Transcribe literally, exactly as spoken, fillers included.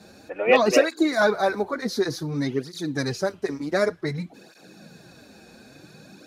No, ¿sabés qué? A, a lo mejor eso es un ejercicio interesante, mirar películas